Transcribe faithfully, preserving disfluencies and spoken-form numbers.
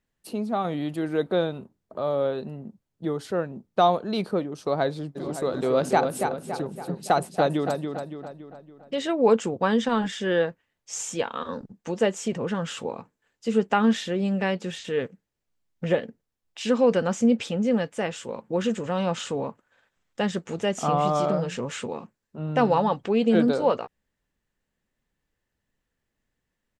倾向于就是更呃，嗯有事儿你当立刻就说，还是比如说留到下次就就下次咱就咱就咱就咱就咱就咱就其实我主观上是想不在气头上说，就是当时应该就是忍，之后等到心情平静了再说。我是主张要说，但是不在情绪激动的啊，时候说，但往嗯，往不一定是的，能做到。